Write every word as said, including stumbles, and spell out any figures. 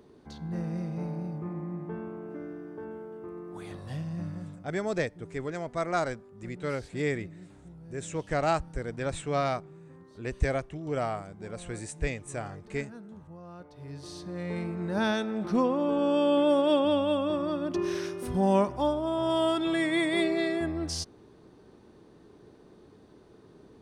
Abbiamo detto che vogliamo parlare di Vittorio Alfieri, del suo carattere, della sua letteratura, della sua esistenza anche.